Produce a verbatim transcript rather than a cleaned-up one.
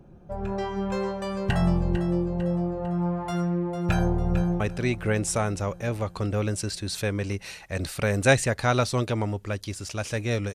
My three grandsons, however, condolences to his family and friends. Ay siyakhala sonke mamuplakisi silahlekelwe